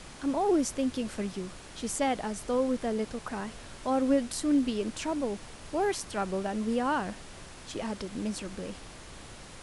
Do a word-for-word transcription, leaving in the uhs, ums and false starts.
"I'm always thinking for you," she said, as though with a little cry, "or we'd soon be in trouble, worse trouble than we are," she added miserably.